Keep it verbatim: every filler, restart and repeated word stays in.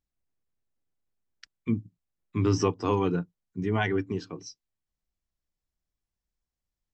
بالظبط هو ده. دي ما عجبتنيش خالص.